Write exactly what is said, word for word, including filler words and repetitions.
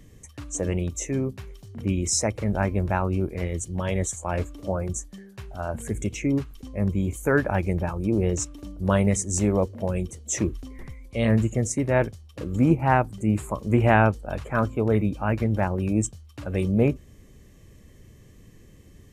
seventy-two. The second eigenvalue is minus five point five two, and the third eigenvalue is minus zero point two. And you can see that we have the we have uh, calculated eigenvalues of a matrix